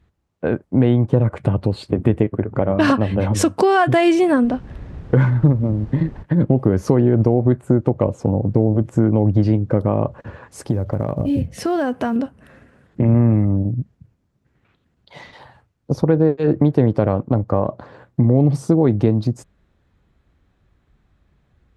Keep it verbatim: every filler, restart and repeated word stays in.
メインキャラクターとして出てくるからなんだよね。そこは大事なんだ。僕そういう動物とかその動物の擬人化が好きだから。え、そうだったんだ。うん。それで見てみたらなんかものすごい現実